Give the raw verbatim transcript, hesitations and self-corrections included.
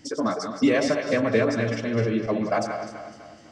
ser tomadas. E essa é uma delas, né? A gente tem hoje aí alguns dados